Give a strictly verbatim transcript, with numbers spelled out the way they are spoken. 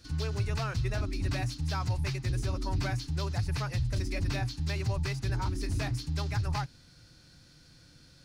When when you learn, you'll never be the best. Style more fake it than a silicone breast. Know that you're frontin', cause it's scared to death. Man, you're more bitch than the opposite sex. Don't got no heart.